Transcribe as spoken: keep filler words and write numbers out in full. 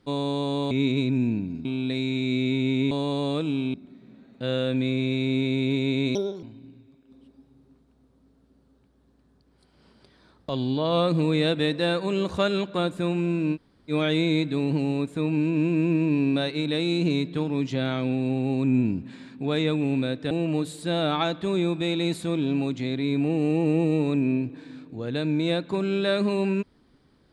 آمين. الله يبدأ الخلق ثم يعيده ثم إليه ترجعون ويوم تقوم الساعة يبلس المجرمون ولم يكن لهم